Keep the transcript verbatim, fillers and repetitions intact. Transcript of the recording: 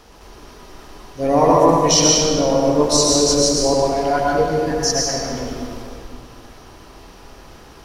The role of mission in the Orthodox Church is both hierarchical and sacramental.